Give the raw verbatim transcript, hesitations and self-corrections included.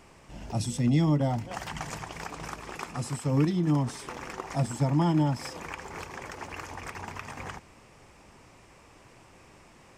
a su señora, a sus sobrinos, a sus hermanas.